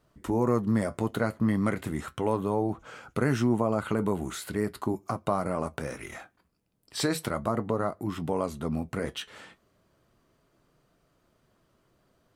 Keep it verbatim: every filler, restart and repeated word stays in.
Pôrodmi a potratmi mŕtvych plodov prežúvala chlebovú striedku a párala périe. Sestra Barbora už bola z domu preč.